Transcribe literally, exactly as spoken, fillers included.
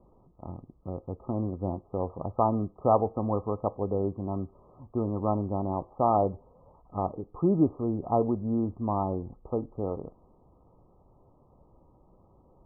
um, a, a training event. So if I travel somewhere for a couple of days and I'm doing a run and gun outside, uh, it, previously I would use my plate carrier.